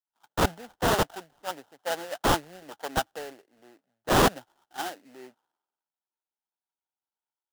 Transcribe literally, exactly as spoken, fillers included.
En deux fois, l'opposition de ces fameux en ville qu'on appelle les D A D, hein, les